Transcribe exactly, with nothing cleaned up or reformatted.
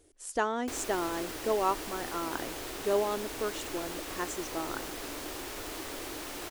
Sty, sty, go off my eye, go on the first one that passes by.